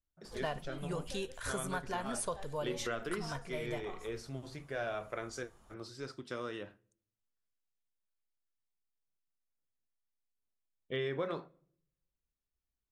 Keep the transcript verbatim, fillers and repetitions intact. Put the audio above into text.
yoki xizmatlarni sotib olish qimmatlaydi. Es música francesa. No sé si has escuchado de ella. Eh, bueno,